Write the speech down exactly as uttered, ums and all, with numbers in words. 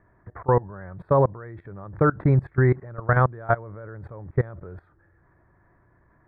program, celebration on thirteenth Street and around the Iowa Veterans Home campus.